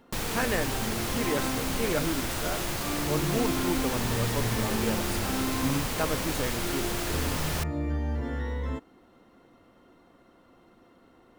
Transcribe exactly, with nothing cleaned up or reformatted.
Hänen kirjaston kirjahyllystään on mun tuntemattomalla potilaan mielessä mm. tämä kyseinen kirja.